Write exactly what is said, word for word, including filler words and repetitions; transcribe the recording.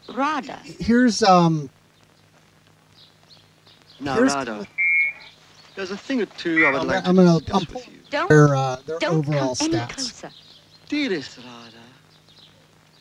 Rada. Here's, um... No, here's, Rada. There's a thing or two I would like I'm to gonna, discuss I'm, with you. Don't, their, uh, their don't overall come stats. Any closer. Dearest Rada,